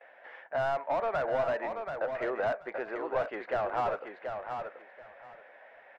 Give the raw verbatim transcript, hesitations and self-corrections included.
Um, I don't know why they didn't appeal that, because it looked like he was going hard at the